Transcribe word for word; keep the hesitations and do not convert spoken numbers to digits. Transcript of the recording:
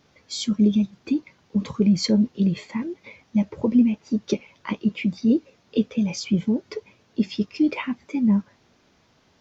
Sur l'égalité entre les hommes et les femmes, la problématique à étudier était la suivante: If you could have dinner